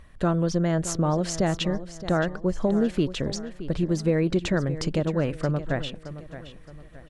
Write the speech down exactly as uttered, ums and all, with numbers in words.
Don was a man small of stature, dark, with homely features, but he was very determined to get away from oppression.